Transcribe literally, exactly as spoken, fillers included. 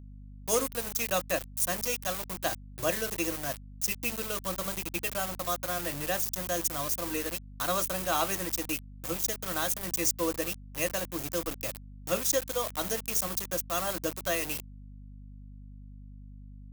కోరుట్ల నుంచి డాక్టర్ సంజయ్ కల్వకుంట బరిలోకి దిగనున్నారు. సిట్టింగుల్లో కొంతమందికి టికెట్ రానంత మాత్రాన నిరాశ చెందాల్సిన అవసరం లేదని, అనవసరంగా ఆవేదన చెంది భవిష్యత్తును నాశనం చేసుకోవద్దని నేతలకు హితవు పలికారు. భవిష్యత్తులో అందరికీ సముచిత స్థానాలు దక్కుతాయని